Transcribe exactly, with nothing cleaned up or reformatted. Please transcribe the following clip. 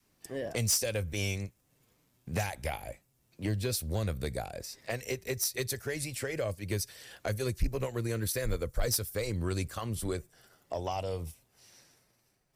yeah. instead of being that guy. You're just one of the guys. And it, it's it's a crazy trade-off because I feel like people don't really understand that the price of fame really comes with a lot of